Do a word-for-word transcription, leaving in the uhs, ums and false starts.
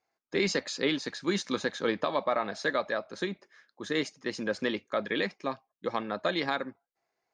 Teiseks eilseks võistluseks oli tavapärane segateatesõit, kus Eestit esindas Nelik Kadri Lehtla, Johanna Talihärm